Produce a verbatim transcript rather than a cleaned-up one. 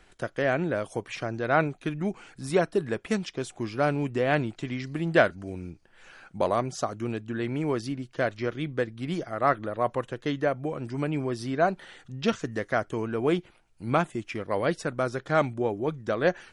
تەقەیان لە خۆپیشاندەران کرد و زیاتر لە پێنج کەس کوژران و دەیانی تریش بریندار بوون. بەڵام سعدون الدولەیمی وەزیری کارگێڕی بەرگری عێراق لە راپۆرتەکەیدا بۆ ئەنجومەنی وەزیران جەخت دەکاتەوە لەوەی مافێکی ڕەوای سەربازەکان بووە وەک دەڵێ